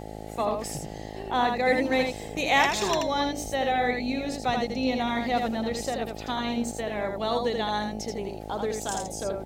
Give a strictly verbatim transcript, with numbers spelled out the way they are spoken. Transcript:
folks. Uh, garden rake. The actual ones that are used by the D N R have another set of tines that are welded on to the other side, so